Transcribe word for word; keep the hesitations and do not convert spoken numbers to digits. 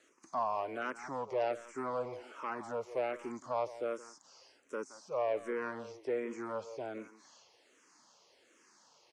uh, natural gas drilling, hydrofracking process that's uh, very dangerous and